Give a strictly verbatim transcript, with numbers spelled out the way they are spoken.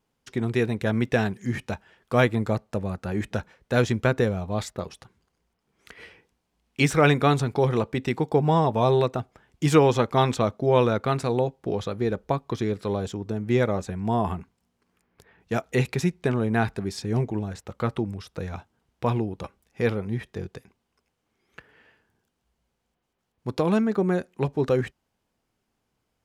tuskin on tietenkään mitään yhtä kaiken kattavaa tai yhtä täysin pätevää vastausta. Israelin kansan kohdalla piti koko maa vallata, iso osa kansaa kuolla ja kansan loppuosa viedä pakkosiirtolaisuuteen vieraaseen maahan. Ja ehkä sitten oli nähtävissä jonkunlaista katumusta ja paluuta Herran yhteyteen. Mutta olemmeko me lopulta yhtä?